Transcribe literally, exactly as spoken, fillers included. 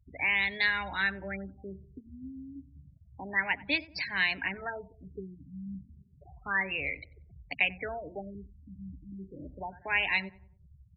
And now I'm going to, and now at this time, I'm like tired. Like I don't want to do anything. So that's why I'm